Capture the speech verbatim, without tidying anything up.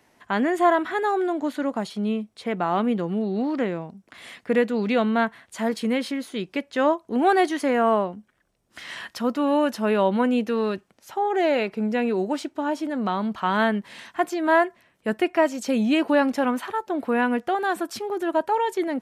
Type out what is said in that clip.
아는 사람 하나 없는 곳으로 가시니 제 마음이 너무 우울해요. 그래도 우리 엄마 잘 지내실 수 있겠죠? 응원해주세요. 저도 저희 어머니도 서울에 굉장히 오고 싶어 하시는 마음 반, 하지만 여태까지 제 이의 고향처럼 살았던 고향을 떠나서 친구들과 떨어지는